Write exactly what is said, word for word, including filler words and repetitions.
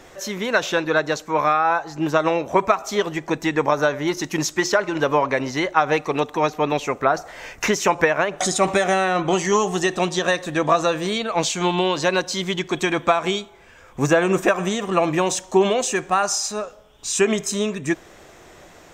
T V, la chaîne de la diaspora, nous allons repartir du côté de Brazzaville. C'est une spéciale que nous avons organisée avec notre correspondant sur place, Christian Perrin. Christian Perrin, bonjour, vous êtes en direct de Brazzaville. En ce moment, Ziana T V du côté de Paris. Vous allez nous faire vivre l'ambiance, comment se passe ce meeting du...